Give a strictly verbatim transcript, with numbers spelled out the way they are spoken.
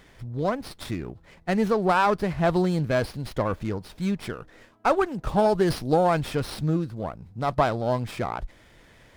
wants to, and is allowed to heavily invest in Starfield's future. I wouldn't call this launch a smooth one, not by a long shot.